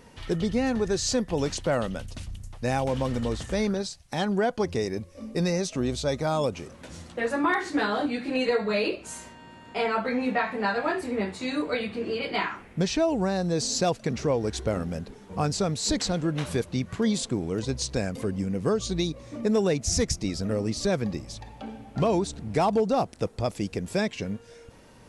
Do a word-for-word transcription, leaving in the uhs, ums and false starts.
that began with a simple experiment, now among the most famous and replicated in the history of psychology. There's a marshmallow. You can either wait, and I'll bring you back another one, so you can have two, or you can eat it now. Michelle ran this self-control experiment on some six hundred fifty preschoolers at Stanford University in the late sixties and early seventies. Most gobbled up the puffy confection,